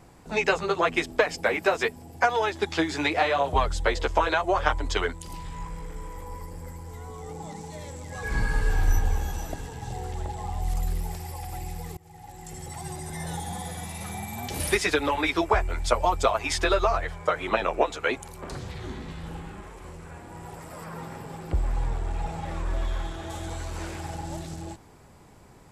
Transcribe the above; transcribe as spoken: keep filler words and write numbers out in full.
He doesn't look like his best day, does it? Analyze the clues in the A R workspace to find out what happened to him. This is a non-lethal weapon, so odds are he's still alive, though he may not want to be.